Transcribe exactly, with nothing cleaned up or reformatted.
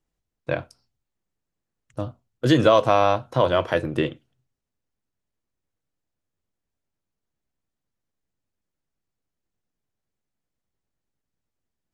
对啊，啊，而且你知道他他好像要拍成电影，